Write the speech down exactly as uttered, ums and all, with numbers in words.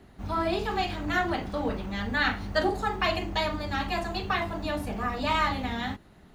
เฮ้ยทำไมทำหน้าเหมือนตูดอย่างนั้นน่ะแต่ทุกคนไปกันเต็มเลยนะแกจะไม่ไปคนเดียวเสียดายแย่เลยนะ